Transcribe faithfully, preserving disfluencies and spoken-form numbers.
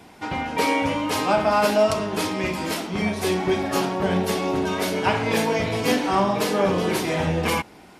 Like I love making music with my friends. I can't wait to get on the road again.